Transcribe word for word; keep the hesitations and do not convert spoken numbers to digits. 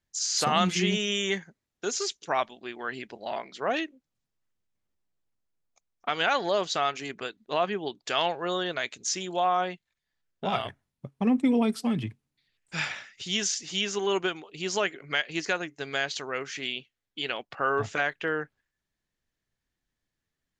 Sanji. Sanji, this is probably where he belongs, right? I mean, I love Sanji, but a lot of people don't really, and I can see why. Um, Why? I don't people like Sanji. he's he's a little bit mo- he's like ma- he's got like the Master Roshi, you know, purr factor.